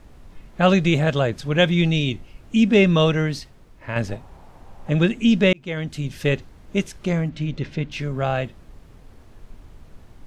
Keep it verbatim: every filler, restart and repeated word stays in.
L E D headlights, whatever you need, eBay Motors has it. And with eBay Guaranteed Fit, it's guaranteed to fit your ride.